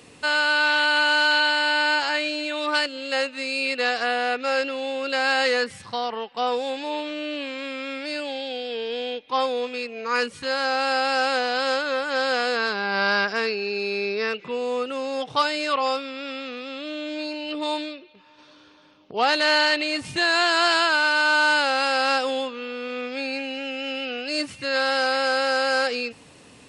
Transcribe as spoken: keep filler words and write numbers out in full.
أيها الذين آمنوا لا يسخر قوم من قوم عسى أن يكونوا خيرا منهم ولا نساء من نساء